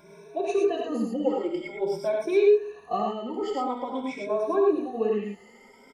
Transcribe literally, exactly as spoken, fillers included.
В общем-то, это сборник его статей, ну, вышла она под общим названием «Новая религия».